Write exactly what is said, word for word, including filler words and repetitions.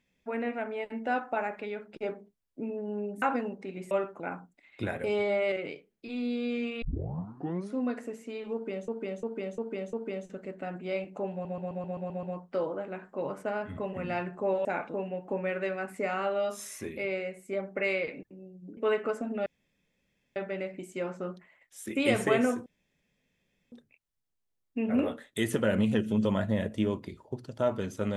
buena herramienta para aquellos que mm, saben utilizar alcohol. Claro. Eh, y consumo excesivo, pienso, pienso, pienso, pienso, pienso que también como, como, como, como, como todas las cosas, como el alcohol, como comer demasiado, sí. eh, siempre mm, tipo de cosas no es beneficioso. Sí, sí es bueno. Es, uh-huh. Perdón, ese para mí es el punto más negativo que justo estaba pensando